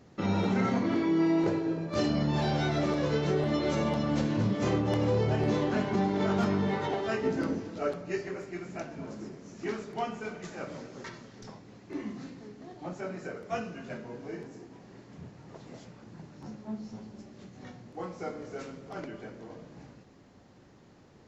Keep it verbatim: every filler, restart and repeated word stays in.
Uh, give, give us, give us sentinels, please. Give us one seventy-seven. one seventy-seven. Under tempo, please. one seventy-seven. Under tempo.